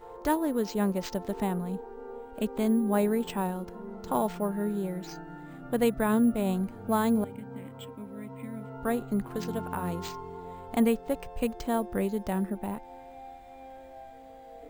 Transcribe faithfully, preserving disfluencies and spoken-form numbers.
Dolly was youngest of the family, a thin, wiry child, tall for her years, with a brown bang lying like a thatch over a pair of bright, inquisitive eyes, and a thick pigtail braided down her back.